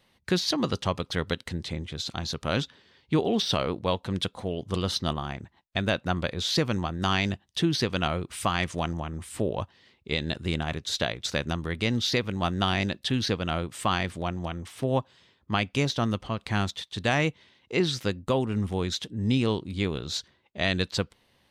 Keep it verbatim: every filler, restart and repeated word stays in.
because some of the topics are a bit contentious, I suppose. You're also welcome to call the listener line, and that number is seven one nine, two seven zero, five one one four in the United States. That number again, seven one nine, two seven zero, five one one four. My guest on the podcast today is the golden-voiced Neil Ewers, and it's a